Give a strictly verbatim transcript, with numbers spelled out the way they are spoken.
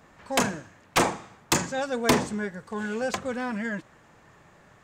corner. There's other ways to make a corner. Let's go down here and